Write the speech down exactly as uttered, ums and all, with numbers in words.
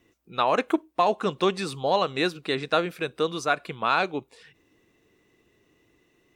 Na hora que o pau cantou de esmola mesmo, que a gente tava enfrentando os arquimago,